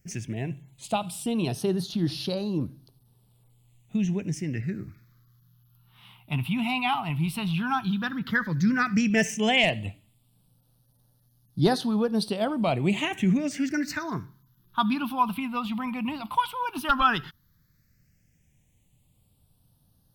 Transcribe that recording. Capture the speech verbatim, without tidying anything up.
witnesses, man. Stop sinning. I say this to your shame. Who's witnessing to who? And if you hang out, and if he says you're not, you better be careful. Do not be misled. Yes, we witness to everybody. We have to. Who else? Who's going to tell them? How beautiful are the feet of those who bring good news. Of course we witness to everybody.